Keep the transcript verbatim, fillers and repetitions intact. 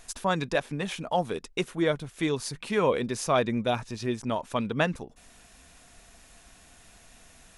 find a definition of it if we are to feel secure in deciding that it is not fundamental.